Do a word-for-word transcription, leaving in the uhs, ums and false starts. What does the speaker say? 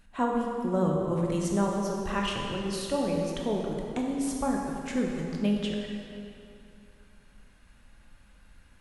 How we glow over these novels of passion when the story is told with any spark of truth and nature.